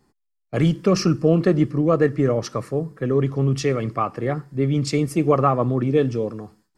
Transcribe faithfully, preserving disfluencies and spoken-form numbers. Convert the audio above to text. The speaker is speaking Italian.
Ritto sul ponte di prua del piroscafo, che lo riconduceva in patria, De Vincenzi guardava morire il giorno.